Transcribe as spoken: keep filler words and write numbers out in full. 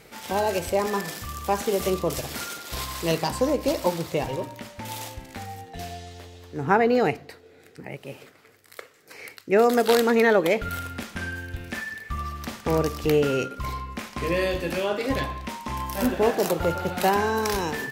para que sean más fáciles de encontrar, en el caso de que os guste algo. Nos ha venido esto. A ver qué es. Yo me puedo imaginar lo que es. Porque... ¿Quieres, te traigo la tijera? Un poco, porque es que está...